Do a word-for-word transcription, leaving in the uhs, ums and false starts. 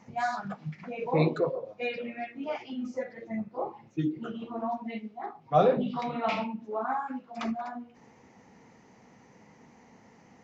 llaman. Llegó el primer día y se presentó sí. y dijo nombre ni nada. ¿Vale? Ni cómo iba a puntuar, ni cómo nada.